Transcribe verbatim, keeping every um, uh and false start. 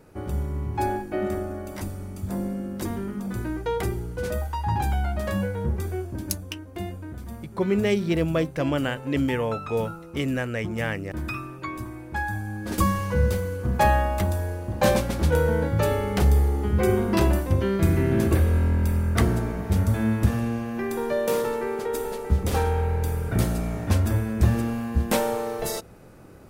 ikumi na igĩrĩ maita mana nĩ mĩrongo ĩna na inyanya.